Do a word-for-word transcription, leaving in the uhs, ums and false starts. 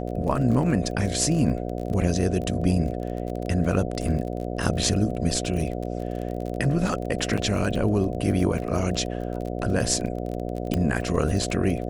One moment I've seen what has hitherto been enveloped in absolute mystery, and without extra charge I will give you at large a lesson in natural history.